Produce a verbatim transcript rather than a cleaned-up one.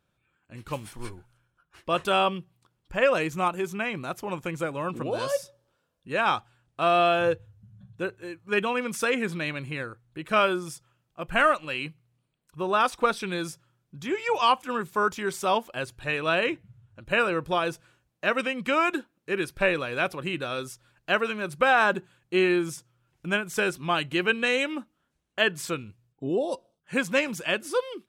and come through. But um, Pele's not his name. That's one of the things I learned from what? this. Yeah. Uh, they don't even say his name in here because apparently the last question is, do you often refer to yourself as Pele? And Pele replies, everything good, it is Pele. That's what he does. Everything that's bad is, and then it says, my given name, Edson. What? His name's Edson?